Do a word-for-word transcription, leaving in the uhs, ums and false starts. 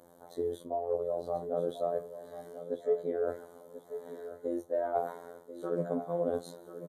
two smaller wheels on the other side. The trick here is that certain components